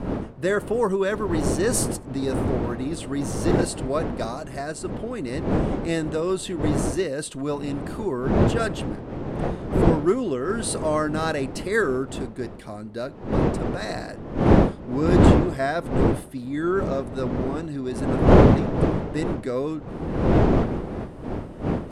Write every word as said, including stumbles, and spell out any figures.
Therefore, whoever resists the authorities resist what God has appointed, and those who resist will incur judgment. For rulers are not a terror to good conduct, but to bad. Would you have no fear of the one who is in authority? Then go